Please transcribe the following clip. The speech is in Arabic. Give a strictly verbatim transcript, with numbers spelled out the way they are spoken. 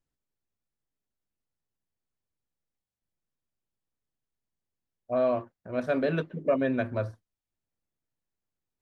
اه، مثلا بقل الخبره منك مثلا.